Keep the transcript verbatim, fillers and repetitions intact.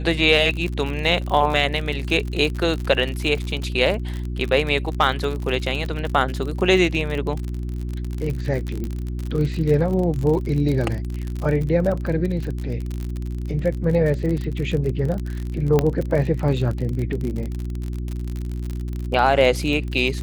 तो ये है कि तुमने और मैंने मिलके एक करेंसी एक्सचेंज किया है कि भाई मेरे को पाँच सौ के खुले चाहिए, तुमने पाँच सौ के खुले दे दिए मेरे को। Exactly exactly. तो इसीलिए ना वो वो इलीगल है और इंडिया में आप कर भी नहीं सकते। इनफैक्ट मैंने वैसे भी सिचुएशन देखी है ना कि लोगों के पैसे फंस जाते हैं बी टू बी में। यार ऐसी एक केस